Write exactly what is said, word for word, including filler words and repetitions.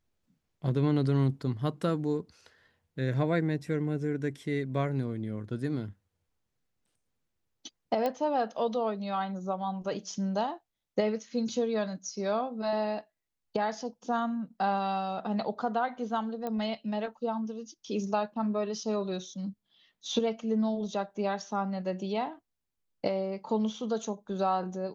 Adamın adını unuttum. Hatta bu e, How I Met Your Mother'daki Barney oynuyordu değil mi? Evet, evet, o da oynuyor aynı zamanda içinde. David Fincher yönetiyor ve gerçekten e, hani o kadar gizemli ve me- merak uyandırıcı ki izlerken böyle şey oluyorsun. Sürekli ne olacak diğer sahnede diye. E, konusu da çok güzeldi.